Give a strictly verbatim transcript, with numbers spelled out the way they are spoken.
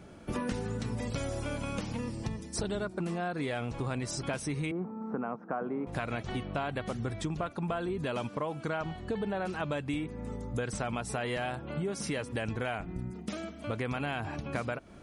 Saudara pendengar yang Tuhan Yesus kasihi, senang sekali karena kita dapat berjumpa kembali dalam program Kebenaran Abadi bersama saya, Yosias Dandra. Bagaimana kabar